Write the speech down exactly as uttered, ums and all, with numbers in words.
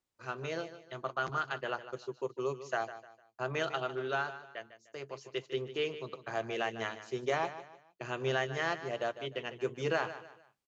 hamil, yang pertama adalah bersyukur dulu bisa hamil, alhamdulillah, dan stay positive thinking untuk kehamilannya, sehingga kehamilannya dihadapi dengan gembira,